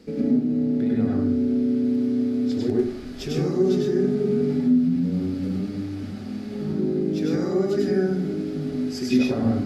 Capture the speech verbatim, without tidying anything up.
Beyond. So we Georgia, Georgia, C sharp.